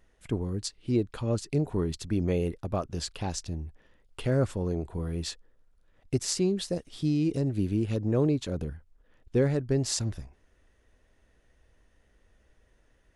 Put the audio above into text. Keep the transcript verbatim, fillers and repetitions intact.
Afterwards, he had caused inquiries to be made about this Caston, careful inquiries. It seems that he and Vivi had known each other. There had been something.